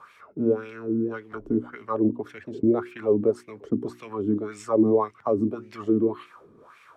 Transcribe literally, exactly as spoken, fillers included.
jakby tych warunków technicznych na chwilę obecną. Przepustowość jego jest za mała, a zbyt duży ruch